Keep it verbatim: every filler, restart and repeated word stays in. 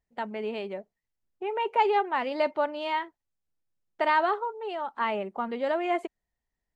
me dije yo. Y me cayó mal y le ponía trabajo mío a él. Cuando yo lo veía así,